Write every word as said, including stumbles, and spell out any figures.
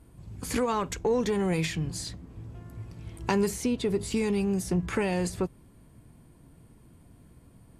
throughout all generations, and the seat of its yearnings and prayers for